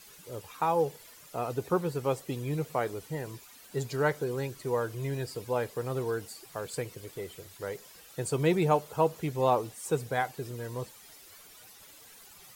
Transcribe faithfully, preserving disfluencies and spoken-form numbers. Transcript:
of how uh, the purpose of us being unified with him is directly linked to our newness of life, or in other words, our sanctification, right? And so maybe help help people out. It says baptism there. Most